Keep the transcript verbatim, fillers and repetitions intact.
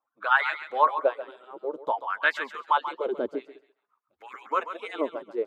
गायक बरो गायला म्हूण तोमाटा शेवटून मारली मरे ताची बरोबर केलें लोकांचे